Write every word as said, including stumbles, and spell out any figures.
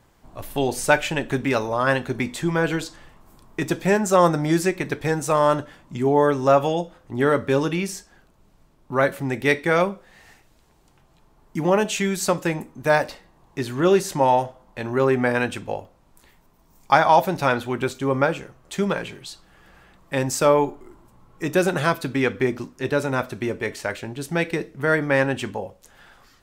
a full section, it could be a line, it could be two measures. It depends on the music, it depends on your level and your abilities right from the get-go. You want to choose something that is really small and really manageable. I oftentimes will just do a measure, two measures. And so it doesn't have to be a big, it doesn't have to be a big section. Just make it very manageable.